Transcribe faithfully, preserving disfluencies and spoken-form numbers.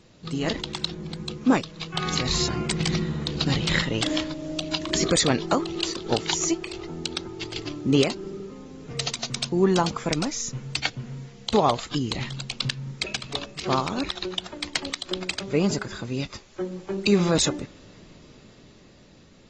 Deur my seersand na die greef. Is die persoon oud of siek? Nee. Hoe lank vermis? twaalf ure. Waar? Wens ek het geweet. Iewers op die